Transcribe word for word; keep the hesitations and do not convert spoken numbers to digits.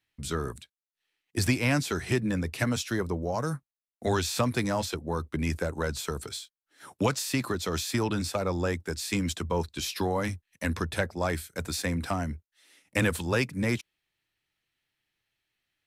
observed. Is the answer hidden in the chemistry of the water? Or is something else at work beneath that red surface? What secrets are sealed inside a lake that seems to both destroy and protect life at the same time? And if lake nature